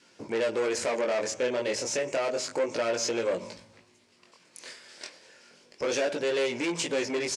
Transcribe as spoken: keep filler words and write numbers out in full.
Vereadores favoráveis permaneçam sentados, contrários se levantam. Projeto de Lei vinte, dois mil e